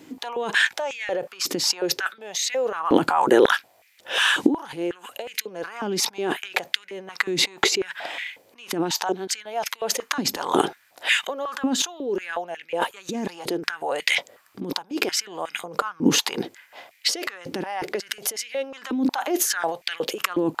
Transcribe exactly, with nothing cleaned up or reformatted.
tai jäädä pistesijoista myös seuraavalla kaudella. Urheilu ei tunne realismia eikä todennäköisyyksiä. Niitä vastaanhan siinä jatkuvasti taistellaan. On oltava suuria unelmia ja järjetön tavoite. Mutta mikä silloin on kannustin? Sekö, että rääkkäsit itsesi hengiltä, mutta et saavuttanut ikäluokka